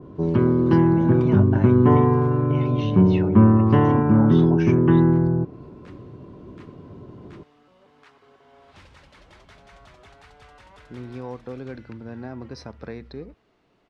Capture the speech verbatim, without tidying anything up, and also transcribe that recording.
Ce menhir a été érigé sur une petite éminence rocheuse. ഈ ഓട്ടോയിൽ കിടക്കുമ്പോൾ തന്നെ നമുക്ക് സെപ്പറേറ്റ്